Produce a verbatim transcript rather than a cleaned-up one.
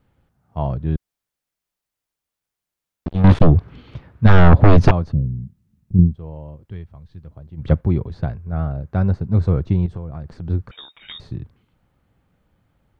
哦，就是因素，那会造成就是说对房市的环境比较不友善。那当然那时候那时候有建议说啊，是不是是